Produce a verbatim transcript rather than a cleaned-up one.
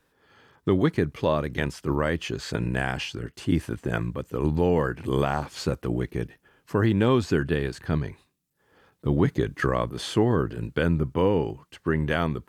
The wicked plot against the righteous and gnash their teeth at them, but the Lord laughs at the wicked, for he knows their day is coming. The wicked draw the sword and bend the bow to bring down the